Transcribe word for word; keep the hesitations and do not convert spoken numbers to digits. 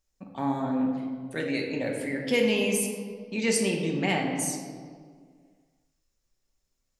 on for the, you know, for your kidneys. You just need new meds.